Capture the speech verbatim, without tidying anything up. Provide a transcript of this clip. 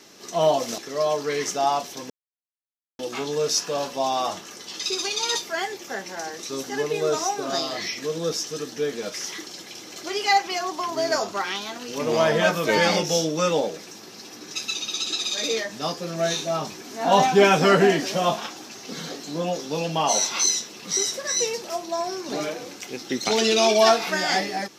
Oh no, they're all raised up from the littlest of. Uh, See, we need a friend for her. She's gonna be lonely. Uh, littlest to the biggest. What do you got available little, yeah. Brian? We what do I have available fish. Little? Right here. Nothing right now. No, oh yeah, there you go. Little little mouse. She's gonna be lonely. Right. Well, you know what? I, I